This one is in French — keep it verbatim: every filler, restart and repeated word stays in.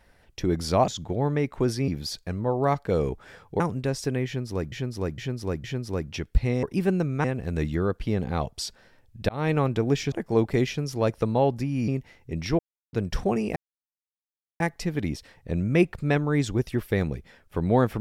to exhaust gourmet cuisines and Morocco, or mountain destinations like like like like Japan, or even the Man and the European Alps. Dine on delicious locations like the Maldives. Enjoy more than twenty activities and make memories with your family. For more information,